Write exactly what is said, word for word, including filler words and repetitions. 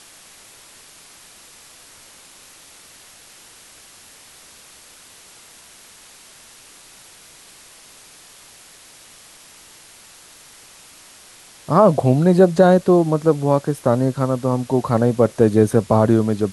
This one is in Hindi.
हाँ, घूमने जब जाए तो मतलब वहाँ के स्थानीय खाना तो हमको खाना ही पड़ता है, जैसे पहाड़ियों में जब